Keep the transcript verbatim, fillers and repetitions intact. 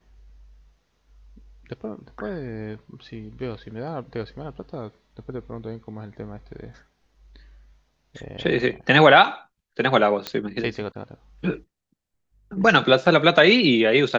Después, después de, si veo si me da, digo, si me da la plata, después te pregunto bien cómo es el tema este de. Eh... Sí, sí. ¿Tenés Wallah? ¿Tenés Wallah vos? Sí, me dijiste. Sí, sí, tengo, tengo. Bueno, plazás la plata ahí y ahí usás